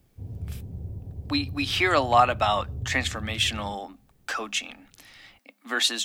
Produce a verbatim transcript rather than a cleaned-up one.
we we hear a lot about transformational coaching versus